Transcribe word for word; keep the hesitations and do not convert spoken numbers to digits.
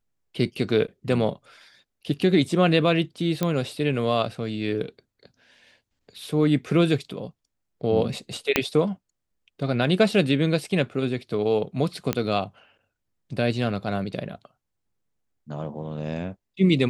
結局。でも、結局一番レバレッジそういうのをしてるのは、そういう、そういうプロジェクトをうん。し、してる人。だから何かしら自分が好きなプロジェクトを持つことが大事なのかな、みたいな。なるほどね。趣味で